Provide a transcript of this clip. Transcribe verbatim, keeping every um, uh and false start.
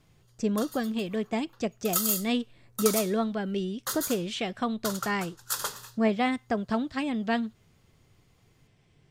thì mối quan hệ đối tác chặt chẽ ngày nay giữa Đài Loan và Mỹ có thể sẽ không tồn tại. Ngoài ra, Tổng thống Thái Anh Văn